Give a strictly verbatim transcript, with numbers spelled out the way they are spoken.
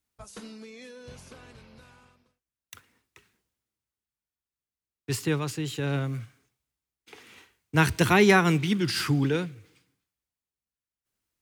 Wisst ihr, was ich äh, nach drei Jahren Bibelschule